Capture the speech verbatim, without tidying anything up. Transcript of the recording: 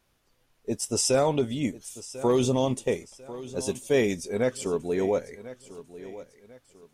It's the sound of youth, frozen on tape, as it fades inexorably away.